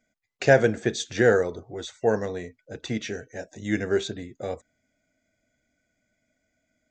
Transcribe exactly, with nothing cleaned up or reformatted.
Kevin Fitzgerald was formerly a teacher at the University of